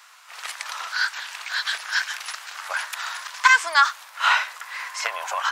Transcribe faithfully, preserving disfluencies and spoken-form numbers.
喂，大夫呢？谢宁说了，